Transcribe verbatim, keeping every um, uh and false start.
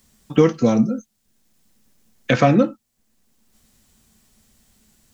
dört vardı. Efendim?